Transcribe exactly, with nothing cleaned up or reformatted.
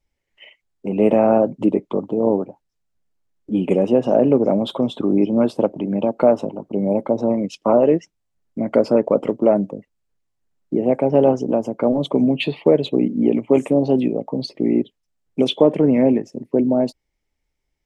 Él era director de obra y gracias a él logramos construir nuestra primera casa, la primera casa de mis padres, una casa de cuatro plantas. Y esa casa la, la sacamos con mucho esfuerzo y, y él fue el que nos ayudó a construir los cuatro niveles, él fue el maestro.